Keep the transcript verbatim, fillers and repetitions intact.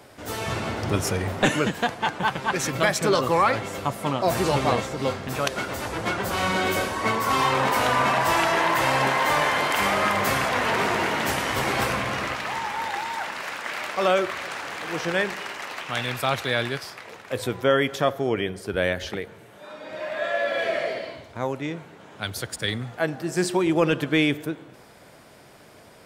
Let's see. Listen, best of luck, all right? Have fun at Off you go, pal. Good luck. Enjoy it. Hello. What's your name? My name's Ashley Elliott. It's a very tough audience today, Ashley. How old are you? I'm sixteen. And is this what you wanted to be for...